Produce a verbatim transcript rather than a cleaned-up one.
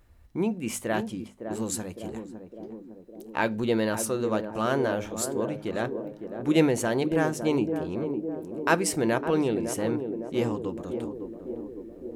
nikdy stratiť zo zreteľa. Ak budeme nasledovať plán nášho Stvoriteľa, budeme zaneprázdnení tým, aby sme naplnili zem jeho dobrotou.